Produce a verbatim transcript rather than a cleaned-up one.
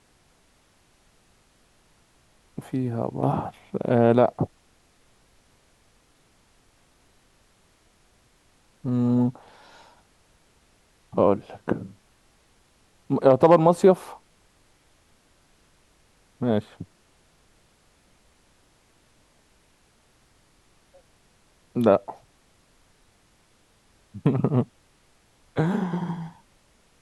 فيها بحر؟ آه لا. مم. هقول لك. م- يعتبر مصيف. ماشي. لا.